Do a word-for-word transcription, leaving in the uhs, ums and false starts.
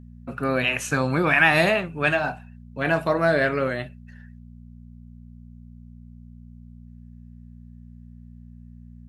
Loco, eso, muy buena, ¿eh? Buena, buena forma de verlo, güey.